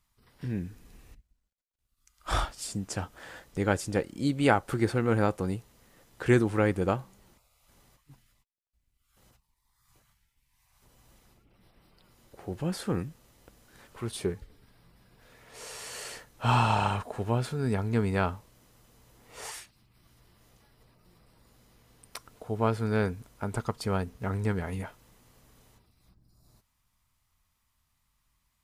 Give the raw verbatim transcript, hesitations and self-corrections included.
음. 하, 진짜 내가 진짜 입이 아프게 설명을 해놨더니 그래도 후라이드다? 고바순? 그렇지. 아, 고바순은 양념이냐? 고바순은 안타깝지만 양념이 아니야.